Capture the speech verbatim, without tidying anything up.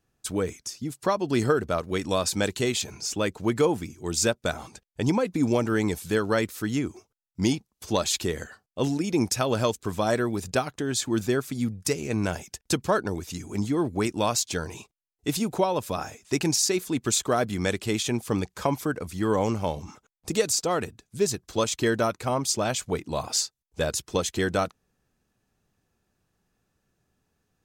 Weight. You've probably heard about weight loss medications like Wegovy or Zepbound, and you might be wondering if they're right for you. Meet PlushCare, a leading telehealth provider with doctors who are there for you day and night to partner with you in your weight loss journey. If you qualify, they can safely prescribe you medication from the comfort of your own home. To get started, visit plushcare.com slash weight loss. That's plushcare dot com.